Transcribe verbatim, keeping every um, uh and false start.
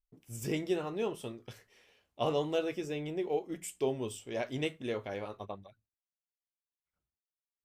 Zengin, anlıyor musun? Adamlardaki zenginlik o üç domuz. Ya inek bile yok hayvan adamda.